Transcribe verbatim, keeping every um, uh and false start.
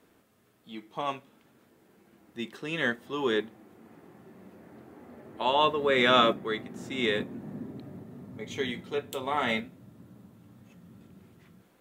you pump the cleaner fluid all the way up where you can see it. Make sure you clip the line